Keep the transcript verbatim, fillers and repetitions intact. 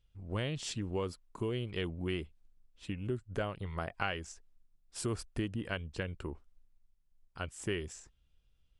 When she was going away, she looked down in my eyes, so steady and gentle, and says,